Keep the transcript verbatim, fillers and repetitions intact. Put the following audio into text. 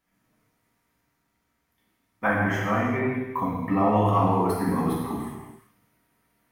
Beim Beschleunigen kommt blauer Rauch aus dem Auspuff.